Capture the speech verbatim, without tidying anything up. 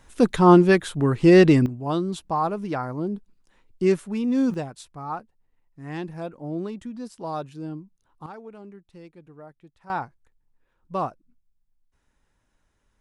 The convicts were hid in one spot of the island. If we knew that spot and had only to dislodge them, I would undertake a direct attack. But